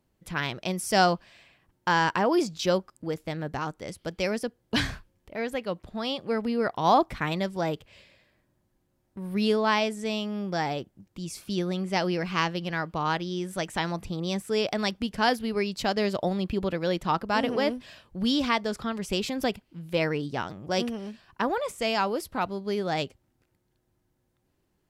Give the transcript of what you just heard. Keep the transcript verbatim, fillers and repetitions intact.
time. And so uh, I always joke with them about this, but there was a there was like a point where we were all kind of like realizing like these feelings that we were having in our bodies like simultaneously, and like because we were each other's only people to really talk about mm-hmm. it with, we had those conversations like very young. Like mm-hmm. I want to say I was probably like